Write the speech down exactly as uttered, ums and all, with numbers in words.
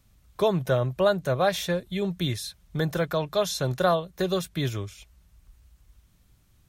Compta amb planta baixa i un pis, mentre que el cos central té dos pisos.